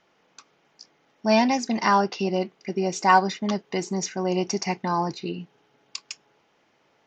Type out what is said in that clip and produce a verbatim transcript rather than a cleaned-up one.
Land has been allocated for the establishment of business related to technology.